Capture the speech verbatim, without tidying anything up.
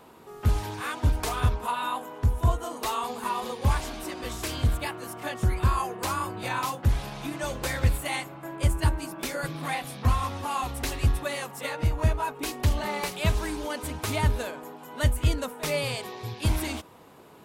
I'm with Ron Paul for the long haul. The Washington machine's got this country all wrong, y'all. You know where it's at. It's not these bureaucrats. Ron Paul twenty twelve, tell me where my people at. Everyone together, let's end the Fed.